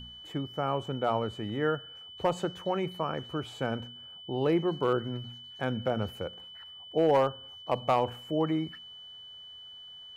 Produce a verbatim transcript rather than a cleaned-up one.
two thousand dollars a year, plus a twenty-five percent labor burden and benefit, or about forty